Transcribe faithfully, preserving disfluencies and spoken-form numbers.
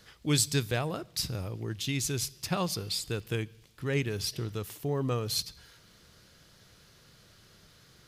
was developed, uh, where Jesus tells us that the greatest or the foremost